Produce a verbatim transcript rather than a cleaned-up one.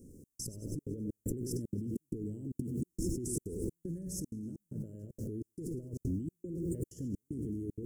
साथ ही अगर नेटफ्लिक्स ने अमरीकी प्रोग्राम की इस किस्त को इंटरनेट से ना हटाया तो इसके खिलाफ लीगल एक्शन लेने के लिए वो